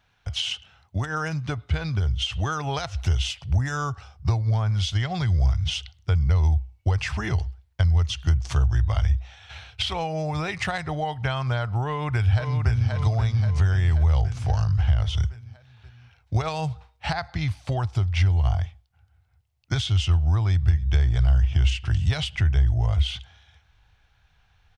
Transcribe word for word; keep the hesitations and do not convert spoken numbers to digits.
We're independents. We're leftists. We're the ones, the only ones that know what's real and what's good for everybody. So they tried to walk down that road. It hadn't been going very well for them, has it? Well, happy fourth of July. This is a really big day in our history. Yesterday was.